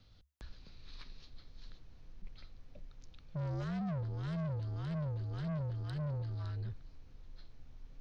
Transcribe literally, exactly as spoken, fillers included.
Милана, Милана, Милана, Милана, Милана, Милана.